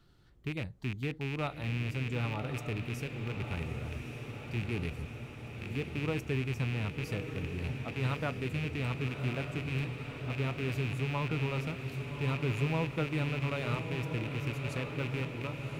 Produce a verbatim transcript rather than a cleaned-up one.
ठीक है, तो ये पूरा एनिमेशन जो है हमारा इस तरीके से पूरा दिखाई दे रहा है। तो ये देखें, ये पूरा इस तरीके से हमने यहाँ पे सेट कर दिया है। अब यहाँ पे आप देखेंगे तो यहाँ पे लिखी लग चुकी है। अब यहाँ पे जैसे जूम आउट है थोड़ा सा, तो यहाँ पे जूम आउट कर दिया हमने थोड़ा, यहाँ पे इस तरीके से इसको सेट कर दिया पूरा।